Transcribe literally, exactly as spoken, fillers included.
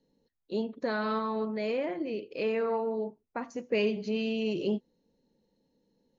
Então, nele, eu participei de